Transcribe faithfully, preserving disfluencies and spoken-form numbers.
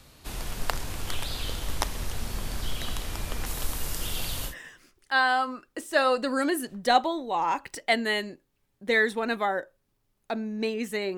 Um, so the room is double locked, and then there's one of our amazing